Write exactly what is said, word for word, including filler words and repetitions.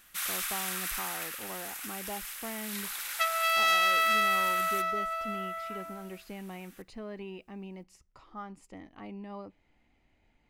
are falling apart, or my best friend, uh, you know, did this to me. She doesn't understand my infertility. I mean, it's constant. I know